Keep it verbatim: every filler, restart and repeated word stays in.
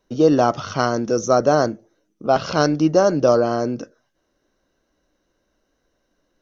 یه لبخند زدن و خندیدن دارند.